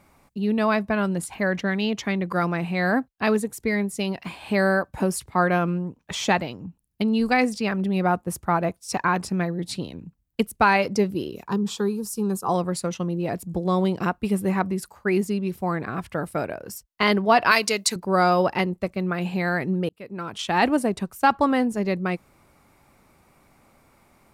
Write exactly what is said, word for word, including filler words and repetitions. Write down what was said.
You know, I've been on this hair journey trying to grow my hair. I was experiencing hair postpartum shedding, and you guys D M'd me about this product to add to my routine. It's by Davie. I'm sure you've seen this all over social media. It's blowing up because they have these crazy before and after photos. And what I did to grow and thicken my hair and make it not shed was I took supplements. I did my